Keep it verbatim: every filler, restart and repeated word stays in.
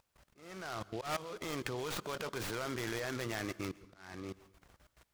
ina wabo into usikota kuziva mbilu yambe nyani into ngani